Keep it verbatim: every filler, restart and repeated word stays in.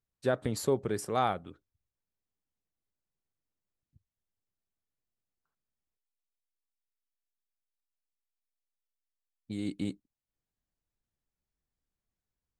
Já pensou por esse lado? E, e,